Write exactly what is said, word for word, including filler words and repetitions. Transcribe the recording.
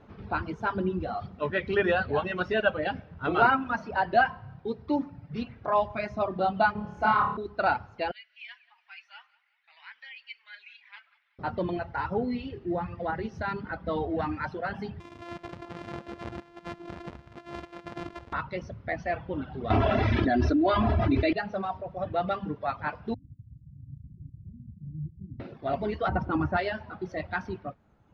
Vanessa meninggal. Oke, clear ya. Uangnya masih ada Pak ya? Aman. Uang masih ada utuh di Profesor Bambang Saputra. Sekali lagi ya Pak Faisal, kalau Anda ingin melihat atau mengetahui uang warisan atau uang asuransi, pakai sepeser pun itu uang, dan semua dipegang sama Profesor Bambang berupa kartu. Walaupun itu atas nama saya, tapi saya kasih